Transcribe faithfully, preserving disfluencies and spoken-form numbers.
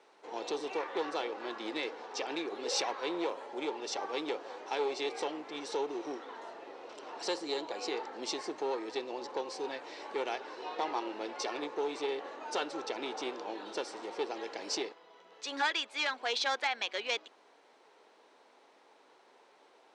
哦，就是说用在我们里内奖励我们的小朋友，鼓励我们的小朋友，还有一些中低收入户。所以也很感谢我们新式播有限公司呢，又来帮忙我们奖励拨一些赞助奖励金，哦，我们这时也非常的感谢。锦和里资源回收在每个月底。